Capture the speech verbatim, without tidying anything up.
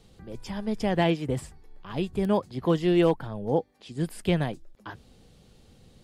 めちゃめちゃ大事です。相手の自己重要感を傷つけない。